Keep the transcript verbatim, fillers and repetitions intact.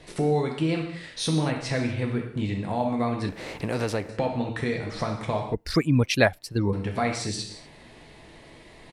for a game. Someone like Terry Hibbert needed an arm around him, and others like Bob Monkert and Frank Clark were pretty much left to their own devices.